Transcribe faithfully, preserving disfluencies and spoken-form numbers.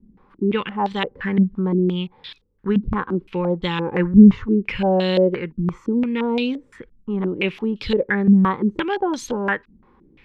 we don't have that kind of money. We can't afford that. I wish we could. It'd be so nice, you know, if we could earn that. And some of those thoughts